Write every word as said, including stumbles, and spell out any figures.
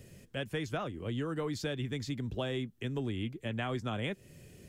At face value. A year ago, he said he thinks he can play in the league, and now he's not answering.